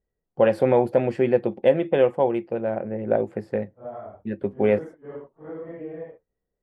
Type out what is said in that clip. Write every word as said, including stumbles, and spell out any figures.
Por eso me gusta mucho Ilia Topuria. Es mi peleador favorito de la, de la U F C. Ilia Topuria es-